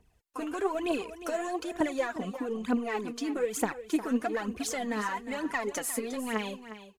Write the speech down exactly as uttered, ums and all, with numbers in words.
คุณก็รู้นี่ก็เรื่องที่ภรรยาของคุณทำงานอยู่ที่บริษัทที่คุณกำลังพิจารณาเรื่องการจัดซื้อยังไง